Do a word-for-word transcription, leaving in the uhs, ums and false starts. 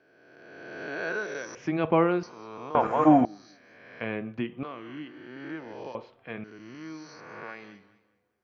Singaporeans are fools and did not read what was and